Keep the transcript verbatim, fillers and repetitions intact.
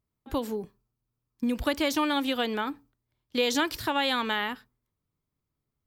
pour vous. Nous protégeons l'environnement, les gens qui travaillent en mer,